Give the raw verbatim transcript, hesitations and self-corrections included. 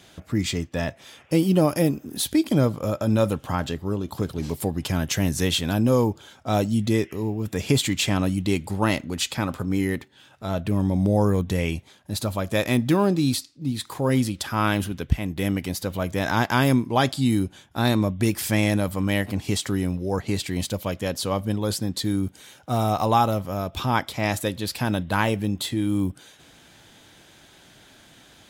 Appreciate that. And, you know, and speaking of uh, another project really quickly before we kind of transition, I know uh, you did with the History Channel, you did Grant, which kind of premiered uh, during Memorial Day and stuff like that. And during these these crazy times with the pandemic and stuff like that, I, I am like you, I am a big fan of American history and war history and stuff like that. So I've been listening to uh, a lot of uh, podcasts that just kind of dive into